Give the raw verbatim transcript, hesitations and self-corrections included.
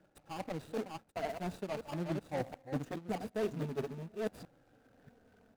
Parterne selv har ansætter rammevilkår, og du skal ikke blive afsted med det.